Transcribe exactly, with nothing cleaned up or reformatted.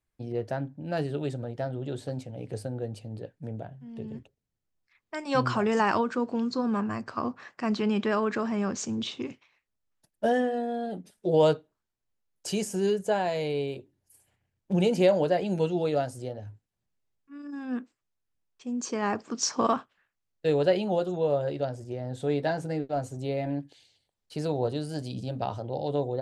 你的单，那就是为什么你当初就申请了一个申根签证，明白？对对嗯，对，那你有考嗯。虑来欧洲工作吗，Michael？感觉你对欧洲很有兴趣。嗯，我其实，在五年前我在英国住过一段时间的。嗯，听起来不错。对，我在英国住过一段时间，所以当时那段时间，其实我就自己已经把很多欧洲国家